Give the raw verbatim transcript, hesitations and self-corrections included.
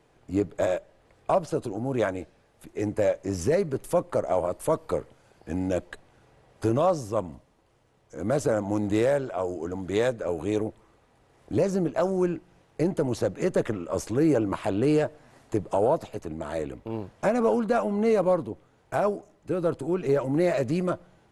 يبقى ابسط الامور يعني انت ازاي بتفكر او هتفكر انك تنظم مثلا مونديال او اولمبياد او غيره، لازم الاول انت مسابقتك الاصليه المحليه تبقى واضحه المعالم. م. انا بقول ده امنيه برضو، او تقدر تقول هي امنيه قديمه